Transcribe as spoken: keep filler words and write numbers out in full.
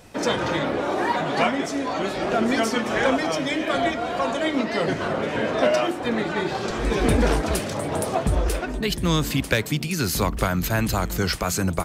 Damit Sie, damit, Sie, damit Sie den Baguette verdrängen können. Das trifft nämlich nicht. Nicht nur Feedback wie dieses sorgt beim Fantag für Spaß in der Backe.